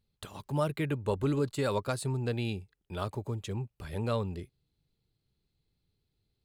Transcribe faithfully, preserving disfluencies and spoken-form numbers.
Stock market bubble వచ్చే అవకాశముందని నాకు కొంచెం భయంగా ఉంది.